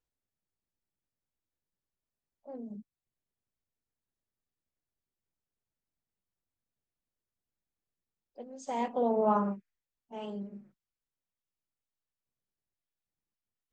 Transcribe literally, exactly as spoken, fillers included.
Ừ. Chính xác luôn. Hay.